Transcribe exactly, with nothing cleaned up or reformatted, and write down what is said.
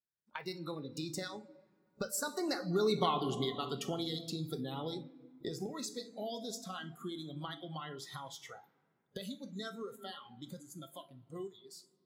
I didn't go into detail, but something that really bothers me about the twenty eighteen finale is Laurie spent all this time creating a Michael Myers house trap that he would never have found because it's in the fucking booties.